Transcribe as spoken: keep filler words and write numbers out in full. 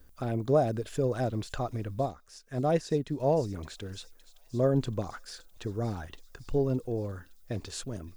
I am glad that Phil Adams taught me to box, and I say to all youngsters, learn to box, to ride, to pull an oar, and to swim.